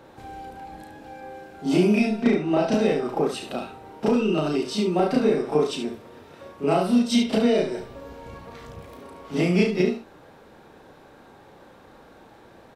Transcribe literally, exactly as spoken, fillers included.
링겐페 마타베가 고치다 본나리 지 마타베가 고치고 나주지 타베가 링겐데